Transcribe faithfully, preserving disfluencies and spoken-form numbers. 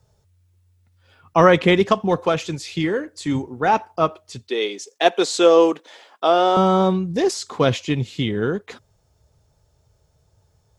All right, Katie, a couple more questions here to wrap up today's episode. Um, this question here